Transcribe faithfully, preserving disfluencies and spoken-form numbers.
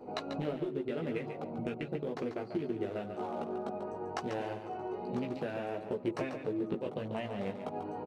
Ini lagu udah jalan ya guys, berarti satu aplikasi udah jalan ya. Ini bisa Spotify atau YouTube atau yang lain lah ya.